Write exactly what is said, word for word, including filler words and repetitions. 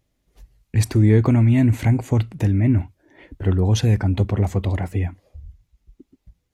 Estudió economía en Fráncfort del Meno, pero luego se decantó por la fotografía.